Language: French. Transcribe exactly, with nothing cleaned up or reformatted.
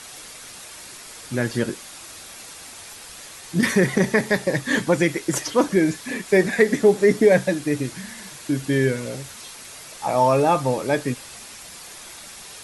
L'Algérie. Bon, ça a été- je pense que ça n'a pas été mon pays, voilà, c'était. C'était, euh, Alors là, bon, là, t'es